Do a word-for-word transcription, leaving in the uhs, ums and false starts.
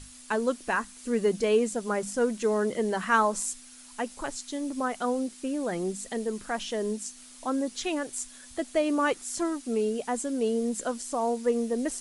I look back through the days of my sojourn in the house. I questioned my own feelings and impressions on the chance that they might serve me as a means of solving the mystery